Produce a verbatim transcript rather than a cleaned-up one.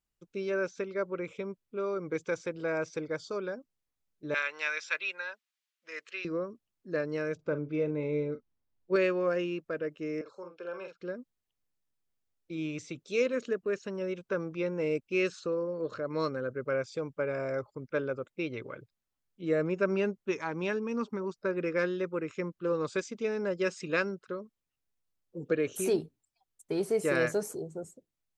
tortilla de acelga, por ejemplo, en vez de hacer la acelga sola, la añades harina de trigo, le añades también eh, huevo ahí para que junte la mezcla. Y si quieres, le puedes añadir también eh, queso o jamón a la preparación para juntar la tortilla igual. Y a mí también, pe- a mí al menos me gusta agregarle, por ejemplo, no sé si tienen allá cilantro, un perejil, Sí, sí, sí, sí, ya, eso sí, eso sí.